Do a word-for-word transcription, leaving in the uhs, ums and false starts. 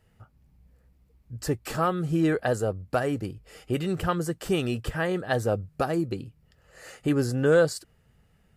to come here as a baby. He didn't come as a king. He came as a baby. He was nursed